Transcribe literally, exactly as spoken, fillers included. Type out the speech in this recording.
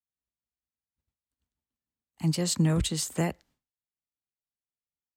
And just notice that